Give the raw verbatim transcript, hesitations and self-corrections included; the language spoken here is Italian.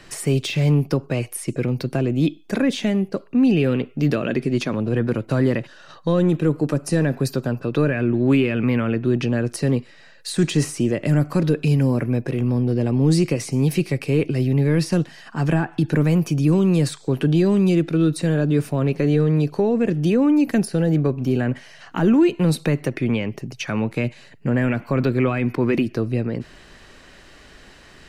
seicento pezzi per un totale di trecento milioni di dollari, che diciamo dovrebbero togliere ogni preoccupazione a questo cantautore, a lui e almeno alle due generazioni successive. È un accordo enorme per il mondo della musica e significa che la Universal avrà i proventi di ogni ascolto, di ogni riproduzione radiofonica, di ogni cover, di ogni canzone di Bob Dylan. A lui non spetta più niente, diciamo che non è un accordo che lo ha impoverito, ovviamente.